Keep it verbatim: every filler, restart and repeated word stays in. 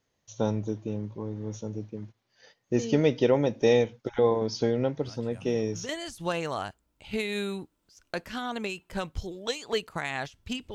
Bastante tiempo, es bastante tiempo. Es que Sí. me quiero meter, pero soy una persona Gotcha. que es Venezuela, whose economy completely crashed, people